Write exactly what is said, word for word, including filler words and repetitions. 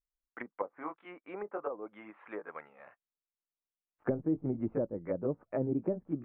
Предпосылки и методология исследования. В конце семидесятых годов американский